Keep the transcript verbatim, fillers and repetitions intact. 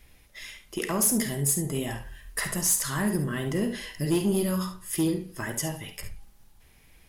Die Außengrenzen der Katastralgemeinde liegen jedoch viel weiter weg.